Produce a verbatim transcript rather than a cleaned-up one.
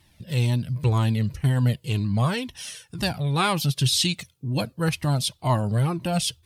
and blind impairment in mind that allows us to seek what restaurants are around us